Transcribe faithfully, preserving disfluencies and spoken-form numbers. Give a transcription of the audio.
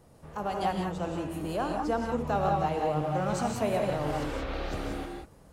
A banyar-nos al migdia ja en portàvem d'aigua, però no se'n feia prou.